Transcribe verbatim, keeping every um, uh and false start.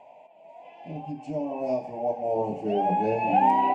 We'll give John a round for one more here, okay?